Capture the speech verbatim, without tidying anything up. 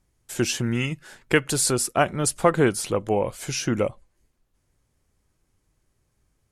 Für Chemie gibt es das Agnes-Pockels-Labor für Schüler.